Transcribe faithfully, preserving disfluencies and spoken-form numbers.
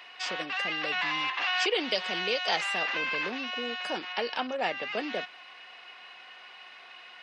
Shirin kallabi, shirin da kan leƙa saƙo da lungu kan al'amura daban-daban.